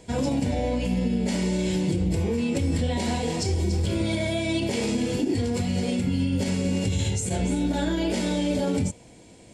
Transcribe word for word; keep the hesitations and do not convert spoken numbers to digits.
Some